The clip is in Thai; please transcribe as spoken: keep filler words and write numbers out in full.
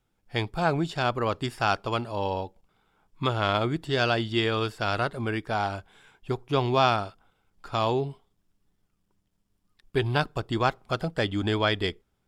แห่งภาควิชาประวัติศาสตร์ตะวันออกมหาวิทยาลัยเยลสหรัฐอเมริกายกย่องว่าเขาเป็นนักปฏิวัติมาตั้งแต่อยู่ในวัยเด็ก